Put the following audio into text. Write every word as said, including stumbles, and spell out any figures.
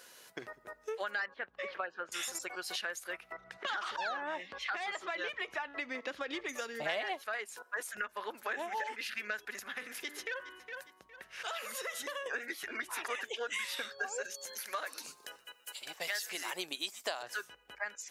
Oh nein, ich, hab, ich weiß was, das ist der größte Scheißdreck. Ich hasse äh, ich hasse hey, das ist mein Lieblingsanime, das ist mein Lieblingsanime. Hä? Ja, ich weiß. Weißt du noch, warum, weil du mich angeschrieben hast bei diesem einen Video? Und mich, mich zu Gott und Boden beschimpft, dass ich das nicht mag. Hey, welches Spiel Anime ist das? Also, ganz,